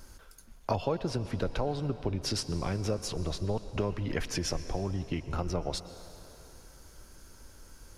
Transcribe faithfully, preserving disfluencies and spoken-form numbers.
Auch heute sind wieder tausende Polizisten im Einsatz, um das Nordderby F C Sankt Pauli gegen Hansa Rostock